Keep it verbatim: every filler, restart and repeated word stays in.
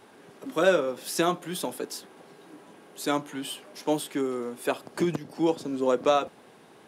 Après, euh, c'est un plus en fait. C'est un plus. Je pense que faire que du cours, ça nous aurait pas